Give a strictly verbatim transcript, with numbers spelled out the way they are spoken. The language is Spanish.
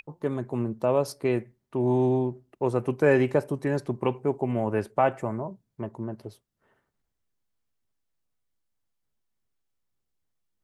Que me comentabas que tú, o sea, tú te dedicas, tú tienes tu propio como despacho, ¿no? Me comentas.